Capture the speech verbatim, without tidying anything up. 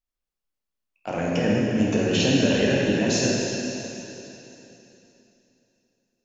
Arrenquem mentre deixem darrere Llinassa.